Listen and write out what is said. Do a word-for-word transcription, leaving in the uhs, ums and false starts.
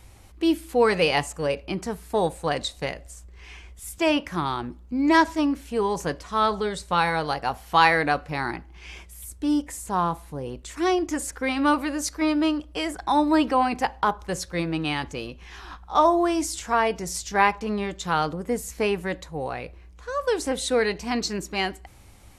before they escalate into full-fledged fits. Stay calm. Nothing fuels a toddler's fire like a fired-up parent. Speak softly. Trying to scream over the screaming is only going to up the screaming ante. Always try distracting your child with his favorite toy. Toddlers have short attention spans,